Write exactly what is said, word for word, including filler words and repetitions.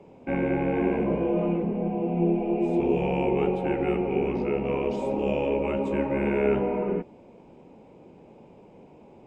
Слава Тебе, Боже наш, слава Тебе.